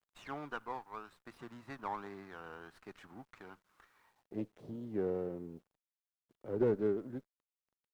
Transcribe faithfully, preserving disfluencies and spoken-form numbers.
d'abord euh, spécialisée dans les euh, sketchbooks et qui euh, de, de,